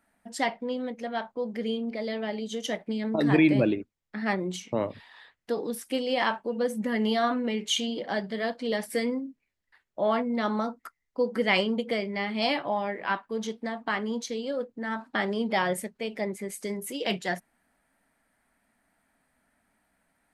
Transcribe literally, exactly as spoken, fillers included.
चटनी मतलब आपको green colour वाली जो चटनी हम हाँ, खाते ग्रीन हैं, वाली। हाँ जी, हाँ तो उसके लिए आपको बस धनिया, मिर्ची, अदरक, लहसुन और नमक को ग्राइंड करना है, और आपको जितना पानी चाहिए उतना आप पानी डाल सकते हैं, कंसिस्टेंसी एडजस्ट।